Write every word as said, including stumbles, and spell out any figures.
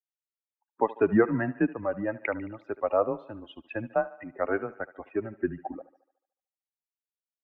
Posteriormente tomarían caminos separados en los ochenta en carreras de actuación en películas.